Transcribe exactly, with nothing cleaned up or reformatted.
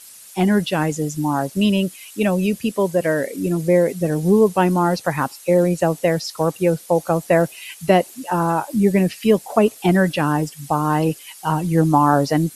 energizes Mars, meaning, you know, you people that are, you know, very, that are ruled by Mars, perhaps Aries out there, Scorpio folk out there, that uh, you're going to feel quite energized by uh, your Mars. And